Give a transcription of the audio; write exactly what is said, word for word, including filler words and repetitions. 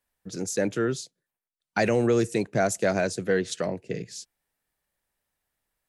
and centers, I don't really think Pascal has a very strong case.